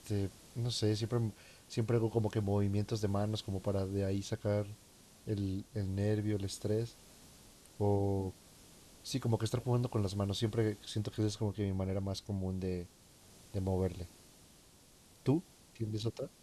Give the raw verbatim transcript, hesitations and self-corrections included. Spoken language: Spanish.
Este, no sé, siempre, siempre hago como que movimientos de manos como para de ahí sacar el, el nervio, el estrés. O sí, como que estar jugando con las manos. Siempre siento que esa es como que mi manera más común de, de moverle. ¿Tú? ¿Tienes otra?